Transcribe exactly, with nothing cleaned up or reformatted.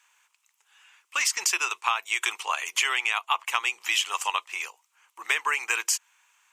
Please consider the part you can play during our upcoming Visionathon appeal, remembering that it's